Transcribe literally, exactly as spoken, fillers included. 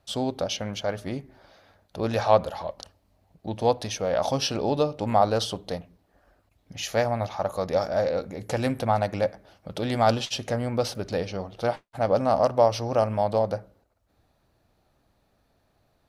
صوت عشان مش عارف ايه. تقول لي حاضر حاضر، وتوطي شويه، اخش الاوضه تقوم معليه الصوت تاني. مش فاهم انا الحركه دي. أ- أ- اتكلمت مع نجلاء، بتقول لي معلش كام يوم بس بتلاقي شغل. قلت لها احنا بقالنا اربع شهور على الموضوع ده.